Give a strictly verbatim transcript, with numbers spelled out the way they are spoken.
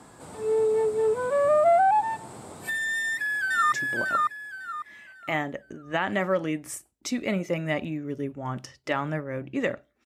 to blow. And that never leads to anything that you really want down the road either.